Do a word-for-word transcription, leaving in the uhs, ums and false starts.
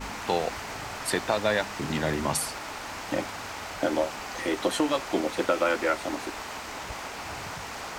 と世田谷区になります。ね、あの、えーと、小学校も世田谷でいらっしゃいます。